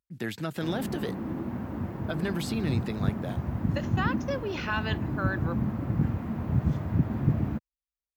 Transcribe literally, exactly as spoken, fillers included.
there's nothing left of it. I've never seen anything like that. The fact that we haven't heard